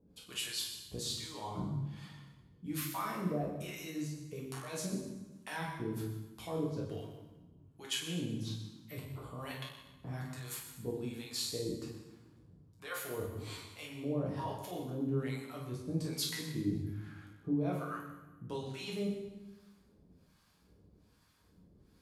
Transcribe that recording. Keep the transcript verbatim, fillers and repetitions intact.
which is the stew on, you find that it is a present active participle, which means a current active believing state. Therefore, a more helpful rendering of the sentence could be, whoever believing